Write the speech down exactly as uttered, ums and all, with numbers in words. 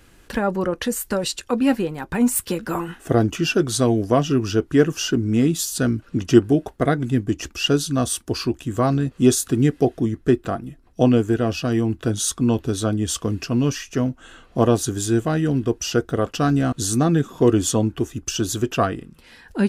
Trwa uroczystość objawienia pańskiego. Franciszek zauważył, że pierwszym miejscem, gdzie Bóg pragnie być przez nas poszukiwany, jest niepokój pytań. One wyrażają tęsknotę za nieskończonością oraz wzywają do przekraczania znanych horyzontów i przyzwyczajeń. Ojciec